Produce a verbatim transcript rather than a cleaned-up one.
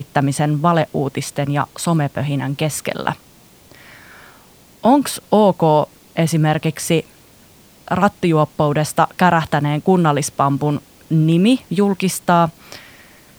levittämisen, valeuutisten ja somepöhinän keskellä. Onko ok esimerkiksi rattijuoppoudesta kärähtäneen kunnallispampun nimi julkistaa